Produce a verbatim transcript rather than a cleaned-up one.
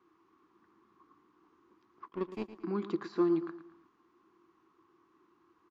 включить мультик соник